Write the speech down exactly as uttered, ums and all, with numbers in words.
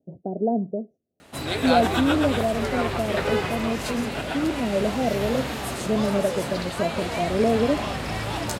parlantes, y allí lograron colocar esta noche encima de los árboles, de manera que cuando se acercara el ogro,